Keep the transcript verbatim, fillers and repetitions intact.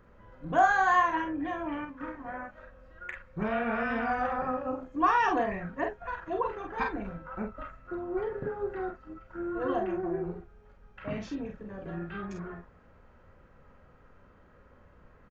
But I know I'm smiling. That's not, it wasn't funny. It wasn't funny. And she needs to know that.